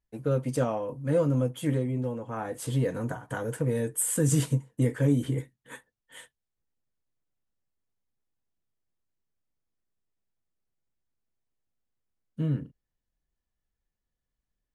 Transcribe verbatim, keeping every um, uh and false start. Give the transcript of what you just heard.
一个比较没有那么剧烈运动的话，其实也能打，打得特别刺激也可以。嗯。